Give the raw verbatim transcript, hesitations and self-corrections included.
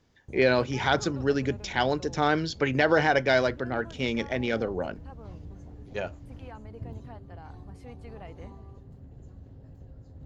You know, he had some really good talent at times, but he never had a guy like Bernard King in any other run. Yeah.